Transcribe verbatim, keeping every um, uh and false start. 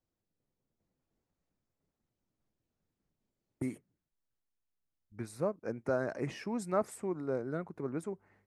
بالظبط. انت الشوز نفسه اللي اللي انا كنت بلبسه